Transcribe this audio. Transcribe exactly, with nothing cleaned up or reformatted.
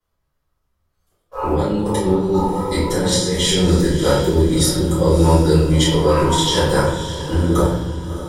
One notable intersection of the plateau is Lake Hall Mountain which overlooks Chattanooga.